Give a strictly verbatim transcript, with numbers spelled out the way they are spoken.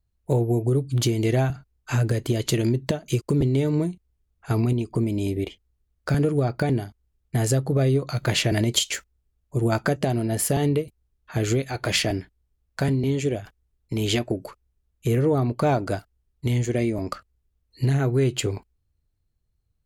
obwo gurikugyendera ahagati ya kilomita ikumi n'emwe hamwe n'ikumi n'ibiri. Kandi orwakana naza kubayo akashana n'ekicu. Orwakataano na sande hajwe akashana kandi n'enjura neija kugwa. Era orwa mukaaga n'enjura yonka. Nahabwekyo